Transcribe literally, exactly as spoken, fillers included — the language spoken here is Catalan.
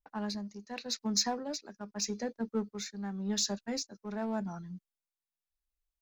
a les entitats responsables la capacitat de proporcionar millors serveis de correu anònim.